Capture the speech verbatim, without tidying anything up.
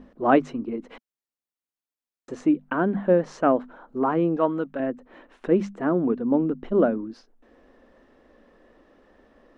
Lighting it, to see Anne herself lying on the bed, face downward among the pillows.